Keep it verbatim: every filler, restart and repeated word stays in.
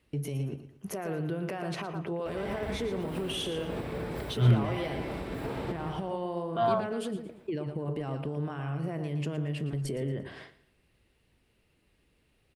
已经在伦敦干的差不多了，因为他是一个魔术师，是表演、嗯、然后一般都是年底的活比较多嘛，然后现在年终也没什么节日，